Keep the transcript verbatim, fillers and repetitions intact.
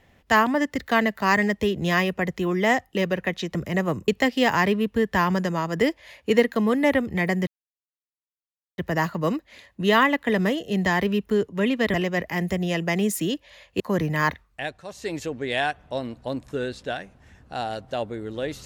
தாமதத்திற்கான காரணத்தை நியாயப்படுத்தியுள்ள லேபர் கட்சி எனவும் இத்தகைய அறிவிப்பு தாமதமாவது இதற்கு முன்னரும் நடந்திருப்பதாகவும் வியாழக்கிழமை இந்த அறிவிப்பு வெளிவரும் தலைவர் ஆந்தனி அல்பனீசி கூறினார். Our costings will be out on on Thursday. Uh, they'll be released.